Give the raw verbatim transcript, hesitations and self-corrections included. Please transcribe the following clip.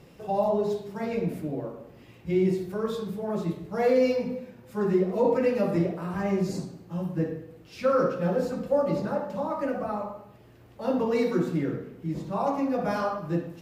Paul is praying for. He's first and foremost, he's praying for the opening of the eyes of the church. Now this is important. He's not talking about unbelievers here. He's talking about the